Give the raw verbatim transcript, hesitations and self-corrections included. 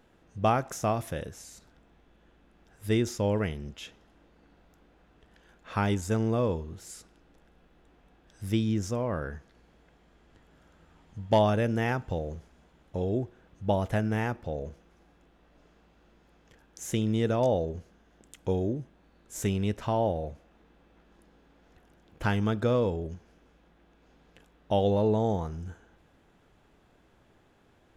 Box office. This orange. Highs and lows. These are. Bought an apple. Oh, bought an apple. Seen it all. Oh, seen it all. Time ago. All alone.